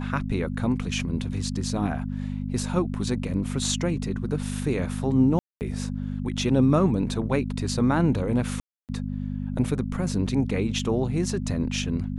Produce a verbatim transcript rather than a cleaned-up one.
happy accomplishment of his desire, his hope was again frustrated with a fearful noise, which in a moment awaked his Amanda in a fright, and for the present engaged all his attention.